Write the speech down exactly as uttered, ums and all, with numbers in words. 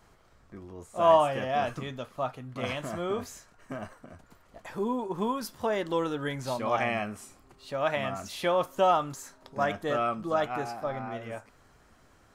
Do a little side oh step yeah, dude, the fucking dance moves. Who who's played Lord of the Rings online? Show of hands. Show of hands. Show of thumbs. Like yeah, the thumbs. like this fucking video.